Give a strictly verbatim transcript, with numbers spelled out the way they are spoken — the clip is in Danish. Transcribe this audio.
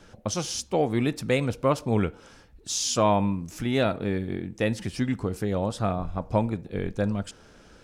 Og så står vi jo lidt tilbage med spørgsmålet, som flere øh, danske cykelkoryfæer også har, har punket øh, Danmarks.